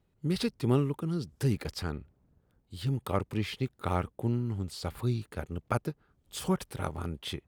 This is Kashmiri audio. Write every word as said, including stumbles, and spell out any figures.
مےٚ چھےٚ تمن لوٗکن ہنٛز دٕے گژھان یم کارپوریشنٕکۍ کارکنن ہنٛد صفٲیی کرنہٕ پتہٕ ژھۄٹھ ترٛاوان چھ۔